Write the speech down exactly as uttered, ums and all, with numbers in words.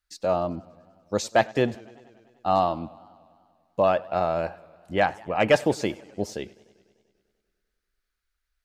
um, respected. Um, but uh, yeah, I guess we'll see. We'll see.